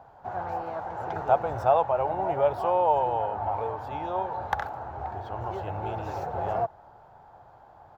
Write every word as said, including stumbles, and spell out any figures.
Está pensado para un universo más reducido, que son los cien mil estudiantes.